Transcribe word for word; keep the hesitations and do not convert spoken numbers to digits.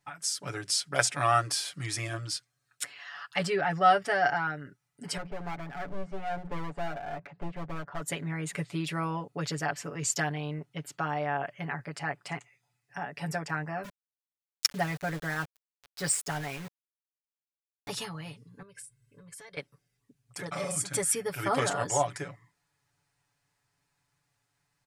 whether it's restaurant, museums? I do. I love the um, the Tokyo Modern Art Museum. There was a, a cathedral there called Saint Mary's Cathedral, which is absolutely stunning. It's by uh, an architect, uh, Kenzo Tanga, that I photographed. Just stunning. I can't wait. I'm, ex- I'm excited for oh, this, to, to see the photos. We post our blog, too.